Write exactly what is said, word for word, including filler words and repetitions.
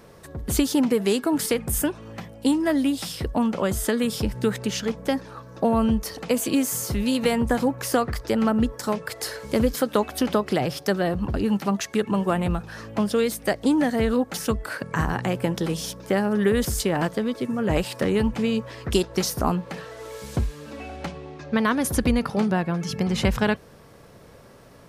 sich in Bewegung setzen, innerlich und äußerlich durch die Schritte. Und es ist wie wenn der Rucksack, den man mittragt, der wird von Tag zu Tag leichter, weil irgendwann spürt man gar nicht mehr. Und so ist der innere Rucksack auch eigentlich. Der löst sich auch, der wird immer leichter. Irgendwie geht es dann. Mein Name ist Sabine Kronberger und ich bin die Chefredakteurin